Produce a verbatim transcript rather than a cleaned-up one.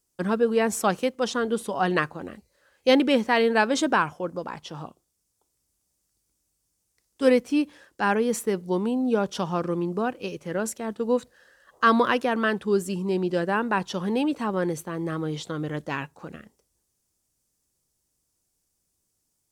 آنها بگویند ساکت باشند و سوال نکنند. یعنی بهترین روش برخورد با بچه ها. دورتی برای سومین یا چهارمین بار اعتراض کرد و گفت اما اگر من توضیح نمی دادم بچه ها نمی توانستند نمایشنامه را درک کنند.